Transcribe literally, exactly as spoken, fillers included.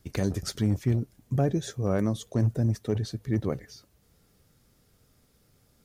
Musical de Springfield, varios ciudadanos cuentan historias espirituales.